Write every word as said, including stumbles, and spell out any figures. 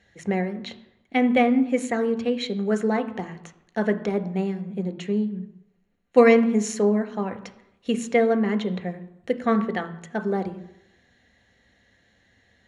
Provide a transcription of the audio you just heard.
his marriage, and then his salutation was like that of a dead man in a dream. For in his sore heart he still imagined her the confidante of Letty.